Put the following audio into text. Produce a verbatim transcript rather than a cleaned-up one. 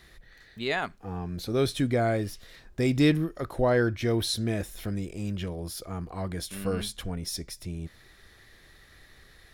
Yeah. Um, so those two guys, they did acquire Joe Smith from the Angels um, August first, mm-hmm. twenty sixteen.